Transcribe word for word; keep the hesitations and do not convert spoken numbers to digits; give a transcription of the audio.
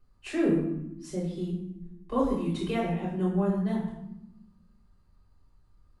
"True," said he, "both of you together have no more than that."